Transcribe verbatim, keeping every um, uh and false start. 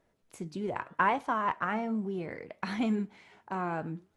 to do that. I thought I am weird. I'm, um,